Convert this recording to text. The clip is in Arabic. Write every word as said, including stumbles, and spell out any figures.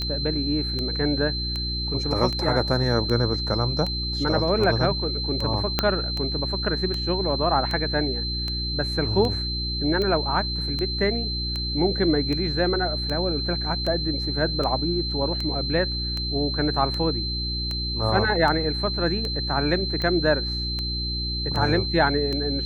مستقبلي ايه في المكان ده. كنت اشتغلت بفكر حاجة تانية بجانب الكلام ده؟ ما انا اشتغلت بقول شغلة لك اهو، تانية؟ كن- كنت اه بفكر كنت بفكر اسيب الشغل وادور على حاجة تانية، بس الخوف مم. ان انا لو قعدت في البيت تاني ممكن ما يجيليش، زي ما انا في الاول قلت لك قعدت اقدم سيفيهات بالعبيط واروح مقابلات وكانت على الفاضي. فانا اه يعني الفترة دي اتعلمت كام درس. ايوه اتعلمت يعني ان إن